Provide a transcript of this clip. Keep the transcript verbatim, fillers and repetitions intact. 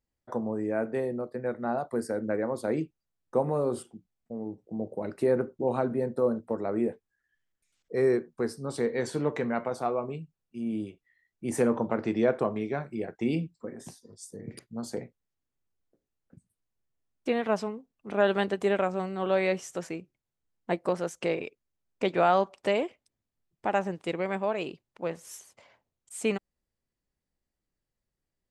comodidad de no tener nada, pues andaríamos ahí, cómodos como, como cualquier hoja al viento en, por la vida. Eh, pues no sé, eso es lo que me ha pasado a mí y, y se lo compartiría a tu amiga y a ti, pues, este, no sé. Tienes razón, realmente tienes razón, no lo había visto así. Hay cosas que, que yo adopté para sentirme mejor y pues si no